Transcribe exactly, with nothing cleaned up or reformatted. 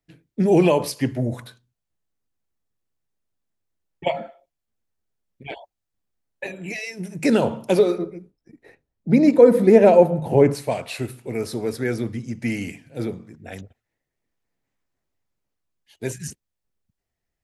einen Urlaubs gebucht. Ja, äh, genau. Also Minigolflehrer auf dem Kreuzfahrtschiff oder sowas wäre so die Idee. Also nein, das ist